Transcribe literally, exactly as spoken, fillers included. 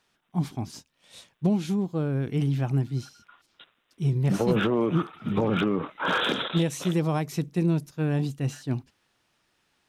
en France. Bonjour euh, Elie Varnavi. Et merci. Bonjour, bonjour. Merci d'avoir accepté notre invitation.